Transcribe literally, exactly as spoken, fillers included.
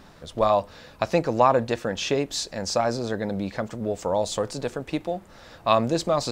as well. I think a lot of different shapes and sizes are going to be comfortable for all sorts of different people. Um, this mouse is